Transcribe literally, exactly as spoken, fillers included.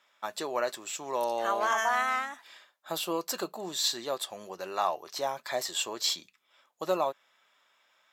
啊，就我来主述咯。好啊。他说这个故事要从我的老家开始说起。我的老